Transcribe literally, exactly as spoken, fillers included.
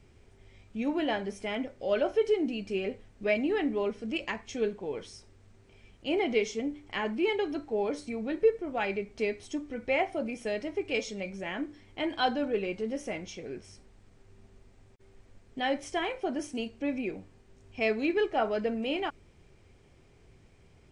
You will understand all of it in detail when you enroll for the actual course. In addition, at the end of the course, you will be provided tips to prepare for the certification exam and other related essentials. Now it's time for the sneak preview. Here we will cover the main